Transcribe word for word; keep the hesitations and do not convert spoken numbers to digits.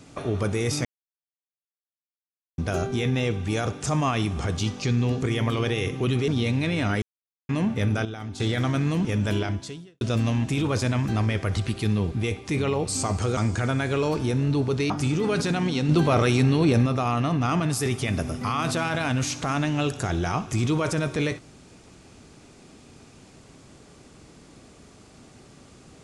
ഉപദേശം എന്നെ വ്യർത്ഥമായി ഭജിക്കുന്നു. പ്രിയമുള്ളവരെ, ഒരു വ്യക്തി എങ്ങനെയായി എന്തെല്ലാം ചെയ്യണമെന്നും എന്തെല്ലാം ചെയ്യരുതെന്നും തിരുവചനം നമ്മെ പഠിപ്പിക്കുന്നു. വ്യക്തികളോ സഭ സംഘടനകളോ എന്തുപദേ തിരുവചനം എന്തു പറയുന്നു എന്നതാണ് നാം അനുസരിക്കേണ്ടത്. ആചാര അനുഷ്ഠാനങ്ങൾക്കല്ല, തിരുവചനത്തിലെ